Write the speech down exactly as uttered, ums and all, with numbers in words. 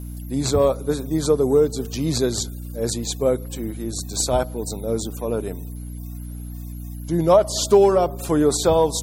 These are, these are the words of Jesus as he spoke to his disciples and those who followed him. Do not store up for yourselves